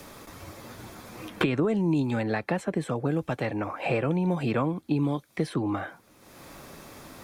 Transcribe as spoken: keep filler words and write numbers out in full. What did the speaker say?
Quedó el niño en la casa de su abuelo paterno, Jerónimo Girón y Moctezuma.